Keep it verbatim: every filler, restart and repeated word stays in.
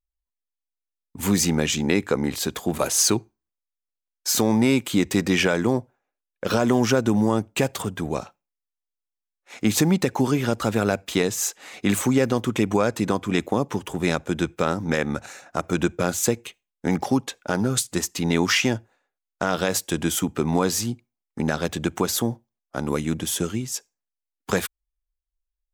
Vous imaginez comme il se trouva sot. Son nez, qui était déjà long, rallongea d'au moins quatre doigts. Il se mit à courir à travers la pièce, il fouilla dans toutes les boîtes et dans tous les coins pour trouver un peu de pain, même un peu de pain sec, une croûte, un os destiné au chien, un reste de soupe moisie, une arête de poisson, un noyau de cerise. Bref,